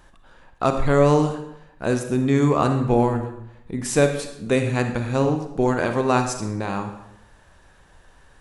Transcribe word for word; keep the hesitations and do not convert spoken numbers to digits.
apparel as the new unborn, except they had beheld born everlasting now.